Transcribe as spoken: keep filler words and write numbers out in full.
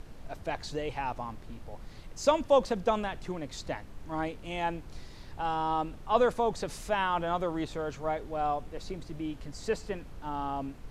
effects they have on people. Some folks have done that to an extent, right? And um, other folks have found in other research, right, well, there seems to be consistent um,